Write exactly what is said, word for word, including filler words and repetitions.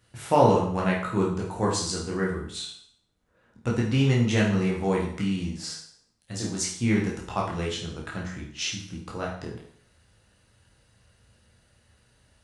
I followed when I could the courses of the rivers, but the demon generally avoided these, as it was here that the population of the country chiefly collected.